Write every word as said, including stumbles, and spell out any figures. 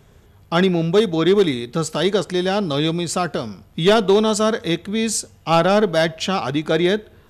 आणि मुंबई बोरिवली इथं स्थायिक असलेल्या नयोमी साटम या दोन हजार एकवीस आर आर बॅचच्या अधिकारी आहेत।